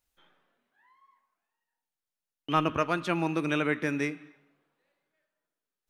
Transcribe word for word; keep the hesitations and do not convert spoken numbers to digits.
నన్ను ప్రపంచం ముందుకు నిలబెట్టింది.